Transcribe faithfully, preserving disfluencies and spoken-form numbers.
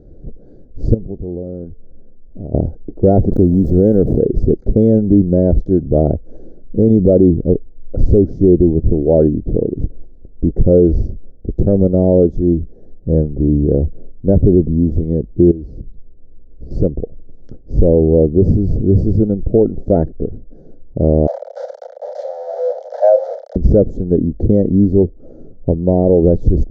simple to learn uh, graphical user interface that can be mastered by anybody associated with the water utilities, because the terminology and the uh, method of using it is simple. So uh, this is this is an important factor. Uh, have the conception that you can't use a, a model that's just